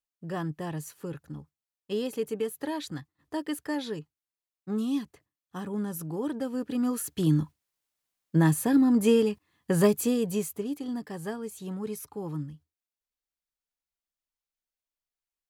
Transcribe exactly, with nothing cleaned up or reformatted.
Гантарес фыркнул. «Если тебе страшно, так и скажи». «Нет», — Арунас гордо выпрямил спину. На самом деле, затея действительно казалась ему рискованной.